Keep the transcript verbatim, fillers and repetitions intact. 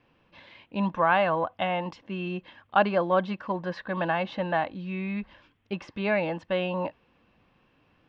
in Braille and the ideological discrimination that you experience being